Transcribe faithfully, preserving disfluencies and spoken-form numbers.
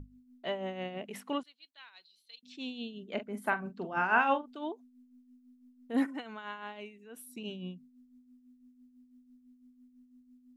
Eh, exclusividade, sei que é pensar muito alto, mas assim